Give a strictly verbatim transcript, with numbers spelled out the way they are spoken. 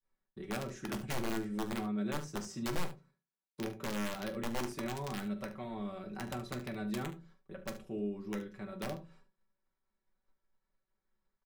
les gars, je suis là, je veux venir à M L S, six niveaux. Donc, euh, Olivier Océan, un attaquant euh, international canadien, il n'a pas trop joué avec le Canada.